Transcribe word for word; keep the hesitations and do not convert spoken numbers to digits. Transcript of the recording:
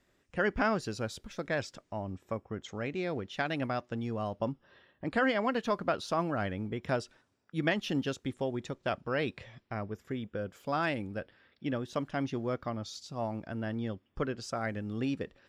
Kerry Powers is a special guest on Folk Roots Radio. We're chatting about the new album. And Kerry, I want to talk about songwriting because you mentioned just before we took that break uh, with Free Bird Flying that, you know, sometimes you work on a song and then you'll put it aside and leave it.